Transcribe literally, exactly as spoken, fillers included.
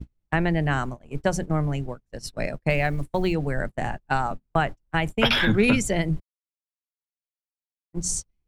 I'm an anomaly. It doesn't normally work this way, okay? I'm fully aware of that. Uh, but I think the reason